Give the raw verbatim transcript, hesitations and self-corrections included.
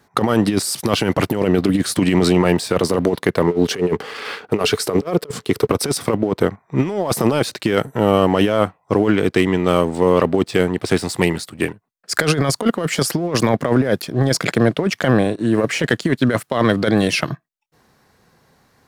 В команде с нашими партнерами других студий мы занимаемся разработкой, там, улучшением наших стандартов, каких-то процессов работы. Но основная все-таки э, моя роль – это именно в работе непосредственно с моими студиями. Скажи, насколько вообще сложно управлять несколькими точками и вообще какие у тебя планы в дальнейшем?